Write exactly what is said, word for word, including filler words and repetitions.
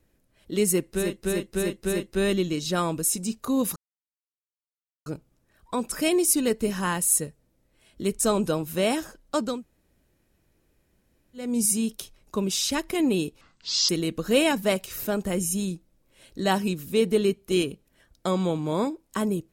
Les épaules, épaules, épaules, épaules et les jambes se découvrent. Entraînez sur la terrasse. Les tendons verts dans la musique, comme chaque année, célébrez avec fantaisie l'arrivée de l'été, un moment à ne